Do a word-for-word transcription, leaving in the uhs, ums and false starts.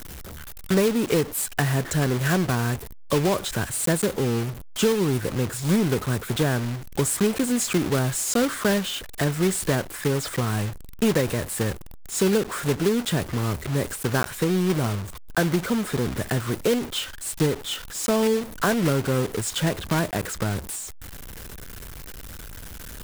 Maybe it's a head-turning handbag, a watch that says it all, jewelry that makes you look like the gem, or sneakers and streetwear so fresh every step feels fly. eBay gets it. So look for the blue check mark next to that thing you love, and be confident that every inch, stitch, sole, and logo is checked by experts.